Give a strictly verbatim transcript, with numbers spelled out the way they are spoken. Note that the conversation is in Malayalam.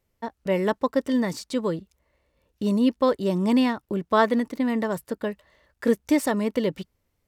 വെള്ളപ്പൊക്കത്തിൽ നശിച്ചുപോയി. ഇനിയിപ്പോ എങ്ങനെയാ ഉൽപ്പാദനത്തിന് വേണ്ട വസ്തുക്കൾ കൃത്യസമയത്ത് ലഭി